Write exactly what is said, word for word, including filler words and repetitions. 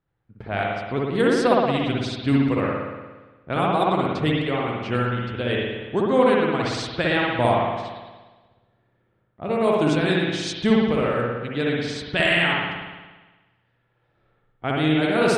Pat, but you're something even stupider. And I'm, I'm going to take you on a journey today. We're going into my spam box. I don't know if there's anything stupider than getting spammed. I mean, I got to